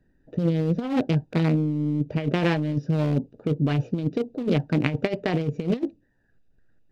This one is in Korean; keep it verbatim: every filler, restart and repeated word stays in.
그래서 약간 달달하면서 그리고 마시면 쪼끔 약간 알딸딸해지는